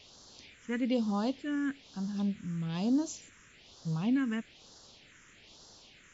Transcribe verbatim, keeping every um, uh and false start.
Ich werde dir heute anhand meines, meiner Web